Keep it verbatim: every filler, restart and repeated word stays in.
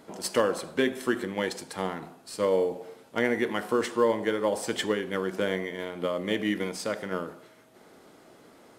to start. It's a big freaking waste of time. So I'm going to get my first row and get it all situated and everything, and uh, maybe even a second or